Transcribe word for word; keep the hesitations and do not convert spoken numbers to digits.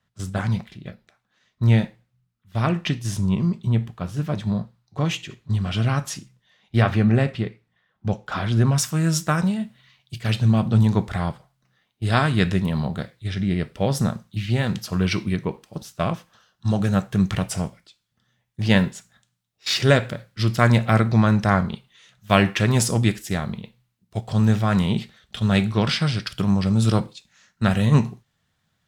zdanie klienta. Nie walczyć z nim i nie pokazywać mu: gościu, nie masz racji, ja wiem lepiej, bo każdy ma swoje zdanie i każdy ma do niego prawo. Ja jedynie mogę, jeżeli je poznam i wiem, co leży u jego podstaw, mogę nad tym pracować. Więc ślepe rzucanie argumentami, walczenie z obiekcjami, pokonywanie ich to najgorsza rzecz, którą możemy zrobić. Na rynku